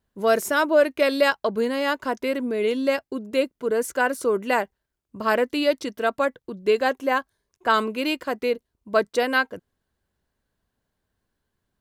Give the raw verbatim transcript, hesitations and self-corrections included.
वर्सांभर केल्ल्या अभिनया खातीर मेळिल्ले उद्देग पुरस्कार सोडल्यार भारतीय चित्रपट उद्देगांतल्या कामगिरी खातीर बच्चनाक